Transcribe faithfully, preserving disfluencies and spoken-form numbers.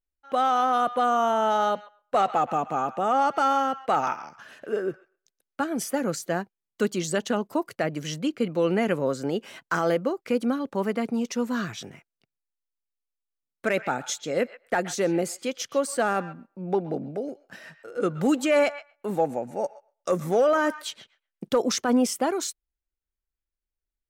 Pa, pa, pa, pa, pa, pa, pa, pa, pa. Pán starosta totiž začal koktať vždy, keď bol nervózny, alebo keď mal povedať niečo vážne. Prepáčte, takže mestečko sa bu, bu, bu, bude vo, vo, vo, volať... To už pani starosta